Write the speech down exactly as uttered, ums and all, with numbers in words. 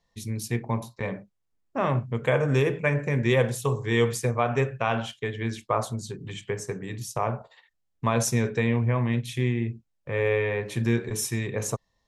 de não sei quanto tempo. Não, eu quero ler para entender, absorver, observar detalhes que às vezes passam des- despercebidos, sabe? Mas assim, eu tenho realmente é, tido esse, essa